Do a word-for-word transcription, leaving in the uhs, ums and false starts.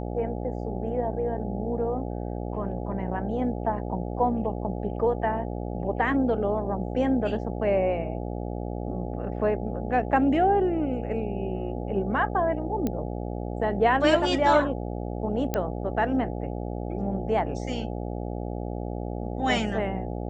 gente subida arriba del muro con, con herramientas, con combos, con picotas, botándolo, rompiéndolo. Eso fue, fue cambió el, el, el mapa del mundo. O sea, ya había un cambiado hito. un hito totalmente mundial. Sí. Bueno. Entonces,